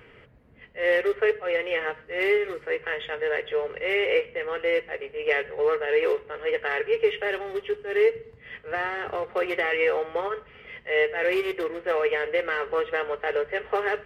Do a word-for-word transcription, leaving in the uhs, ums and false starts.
روزهای پایانی هفته، روزهای پنجشنبه و جمعه احتمال پدیده گرد و غبار برای استانهای غربی کشورمون وجود داره و آبهای دریای عمان برای دو روز آینده مواج و متلاطم خواهد